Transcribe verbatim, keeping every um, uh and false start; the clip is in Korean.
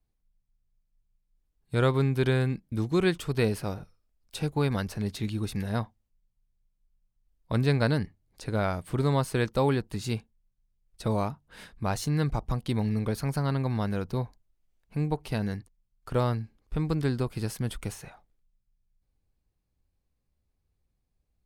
여러분들은 누구를 초대해서 최고의 만찬을 즐기고 싶나요? 언젠가는 제가 브루노 마스를 떠올렸듯이 저와 맛있는 밥 한 끼 먹는 걸 상상하는 것만으로도 행복해하는 그런 팬분들도 계셨으면 좋겠어요.